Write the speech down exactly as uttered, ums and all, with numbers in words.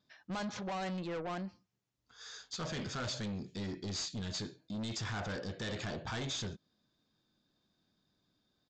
month one, year one? So I think the first thing is, is you know, to, you need to have a, a dedicated page. So